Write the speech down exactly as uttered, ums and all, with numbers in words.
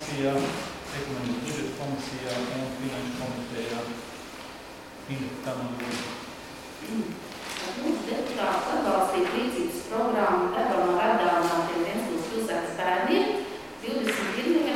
Komisija, ekonomska budžeta komisija un finanšu komiteja ir tam lūdzu. Lūdzu deputātus atbalstīt rīcības programmu Ebalā atdāvinātiem Ventspils pilsētas bērniem divdesmit pirmajā